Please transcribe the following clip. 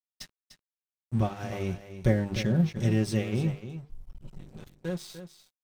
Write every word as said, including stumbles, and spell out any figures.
by Behringer. It is a this